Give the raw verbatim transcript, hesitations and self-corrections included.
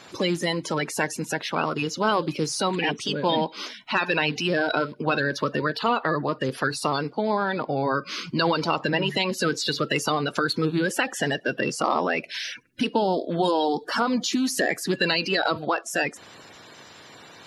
plays into like sex and sexuality as well, because so many Absolutely. people have an idea of whether it's what they were taught or what they first saw in porn, or no one taught them anything. So it's just what they saw in the first movie with sex in it that they saw. Like, people will come to sex with an idea of what sex